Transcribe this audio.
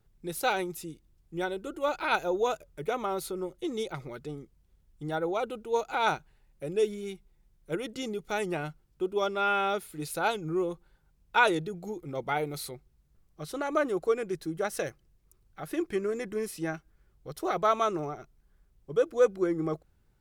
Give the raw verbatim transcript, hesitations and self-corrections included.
Ne saa nti, nnuane dodoɔ a ɛwɔ adwaman so no nni ahoɔden. Nyarewa dodoɔ a ɛnɛ yi ɛredi nnipa nya dodoɔ naa firi saa nnuro a yɛde gu nnɔbae no so. Ɔsoro Amanyɔkuo no de to dwa sɛ, afe mpenu ne dunsia, wɔto aba ama no a, wɔbɛbuebue nnwumakuo